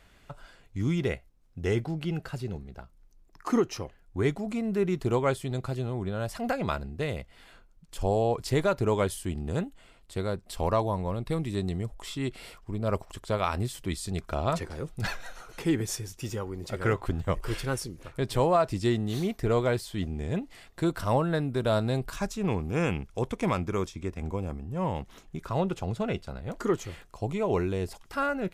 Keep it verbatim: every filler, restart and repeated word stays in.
유일의 내국인 카지노입니다. 그렇죠. 외국인들이 들어갈 수 있는 카지노는 우리나라에 상당히 많은데 저 제가 들어갈 수 있는 제가 저라고 한 거는 태훈 디제이님이 혹시 우리나라 국적자가 아닐 수도 있으니까. 제가요? 케이비에스에서 디제이하고 있는 제가. 아, 그렇군요. 네, 그렇진 않습니다. 저와 디제이님이 들어갈 수 있는 그 강원랜드라는 카지노는 어떻게 만들어지게 된 거냐면요. 이 강원도 정선에 있잖아요. 그렇죠. 거기가 원래 석탄을